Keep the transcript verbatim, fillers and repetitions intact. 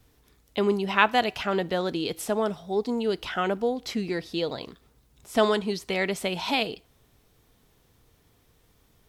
And when you have that accountability, it's someone holding you accountable to your healing. Someone who's there to say, hey,